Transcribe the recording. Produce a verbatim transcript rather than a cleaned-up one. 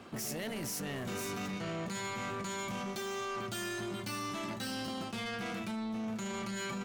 makes any sense.